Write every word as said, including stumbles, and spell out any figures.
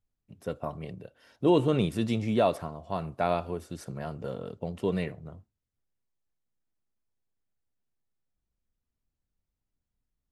这方面的。如果说你是进去药厂的话，你大概会是什么样的工作内容呢？